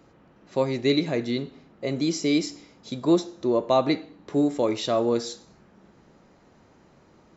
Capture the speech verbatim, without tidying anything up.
for his daily hygiene, Andy says he goes to a public pool for his showers.